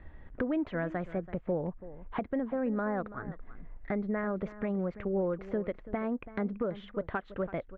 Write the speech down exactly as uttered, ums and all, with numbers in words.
The winter, as I said before, had been a very mild one, and now the spring was toward, so that bank and bush were touched with it.